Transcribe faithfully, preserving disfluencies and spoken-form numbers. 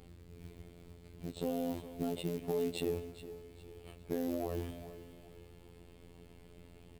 It's uh, nineteen forty-two. Fair warning.